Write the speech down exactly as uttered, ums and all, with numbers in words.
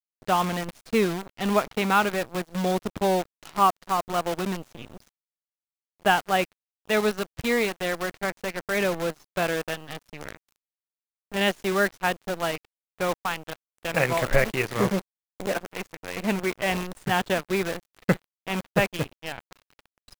dominance too, and what came out of it was multiple top, top level women's teams. That, like, there was a period there where Trek Segafredo was better than S C Works. And S C Works had to, like, go find Jenna And Kopecky as well. Yeah, basically. And we and Snatch Up Weavis. And Kopecky, yeah.